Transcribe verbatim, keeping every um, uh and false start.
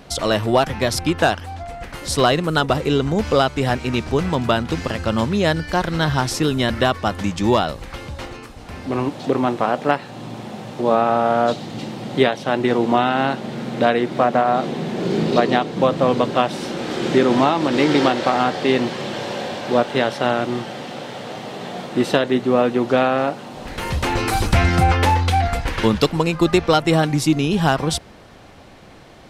oleh warga sekitar. Selain menambah ilmu, pelatihan ini pun membantu perekonomian karena hasilnya dapat dijual. Bermanfaat lah buat hiasan di rumah, daripada banyak botol bekas di rumah, mending dimanfaatin buat hiasan. Bisa dijual juga. Untuk mengikuti pelatihan di sini harus